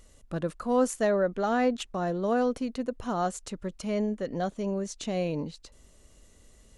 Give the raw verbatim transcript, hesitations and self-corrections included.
But of course they were obliged by loyalty to the past to pretend that nothing was changed.